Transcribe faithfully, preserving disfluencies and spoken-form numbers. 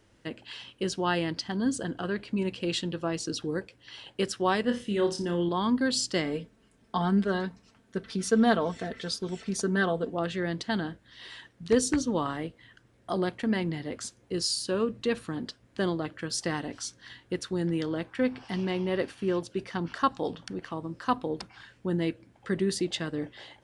is why antennas and other communication devices work. It's why the fields no longer stay on the, the piece of metal, that just little piece of metal that was your antenna. This is why electromagnetics is so different than electrostatics. It's when the electric and magnetic fields become coupled, we call them coupled, when they produce each other.